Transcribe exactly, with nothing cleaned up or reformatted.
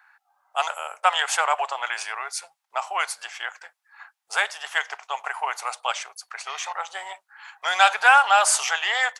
Там ее вся работа анализируется, находятся дефекты. За эти дефекты потом приходится расплачиваться при следующем рождении. Но иногда нас жалеют